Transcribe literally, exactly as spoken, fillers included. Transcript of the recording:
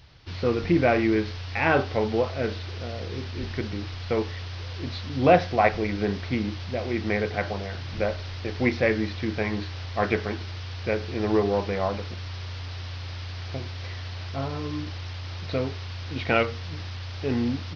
So the p-value is as probable as uh, it, it could be. So it's less likely than p that we've made a type one error. That if we say these two things are different, that in the real world they are different. Okay. Um, so just kind of in